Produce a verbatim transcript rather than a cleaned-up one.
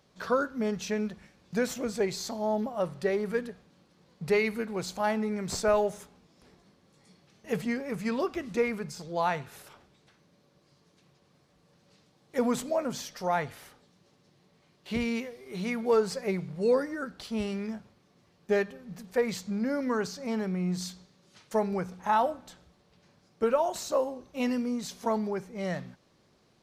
Kurt mentioned this was a psalm of David. David was finding himself, if you, if you look at David's life, it was one of strife. He, he was a warrior king that faced numerous enemies from without, but also enemies from within.